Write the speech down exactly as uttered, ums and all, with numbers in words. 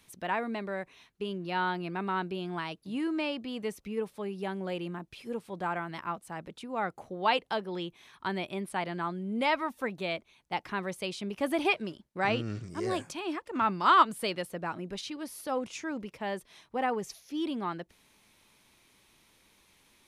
But I remember being young and my mom being like, you may be this beautiful young lady, my beautiful daughter on the outside, but you are quite ugly on the inside. And I'll never forget that conversation because it hit me, right? Mm, yeah. I'm like, dang, how can my mom say this about me? But she was so true because what I was feeding on, the